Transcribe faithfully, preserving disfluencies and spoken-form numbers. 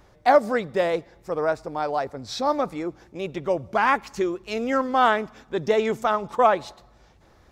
every day for the rest of my life. And some of you need to go back to, in your mind, the day you found Christ.